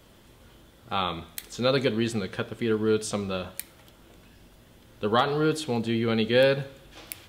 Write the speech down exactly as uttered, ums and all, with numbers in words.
Um, it's another good reason to cut the feeder roots. Some of the, the rotten roots won't do you any good.